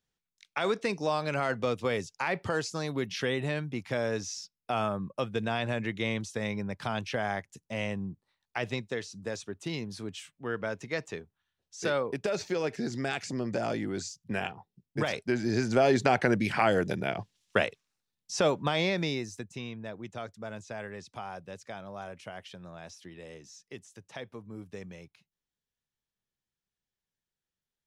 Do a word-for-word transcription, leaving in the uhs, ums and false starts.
I would think long and hard both ways. I personally would trade him because um, of the nine hundred games staying in the contract. And I think there's some desperate teams, which we're about to get to. So it, it does feel like his maximum value is now. It's, right. His value is not going to be higher than now. Right. So Miami is the team that we talked about on Saturday's pod that's gotten a lot of traction in the last three days. It's the type of move they make.